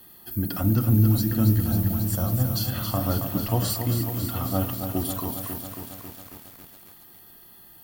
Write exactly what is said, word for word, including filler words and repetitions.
Mit anderen Musikern wie Simon Servet, Harald Mutowski und Harald Großkopf.